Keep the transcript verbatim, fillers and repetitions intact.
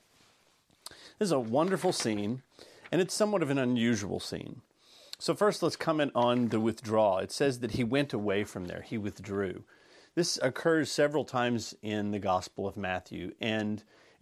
This is a wonderful scene, and it's somewhat of an unusual scene. So first, let's comment on the withdrawal. It says that he went away from there. He withdrew. This occurs several times in the Gospel of Matthew, and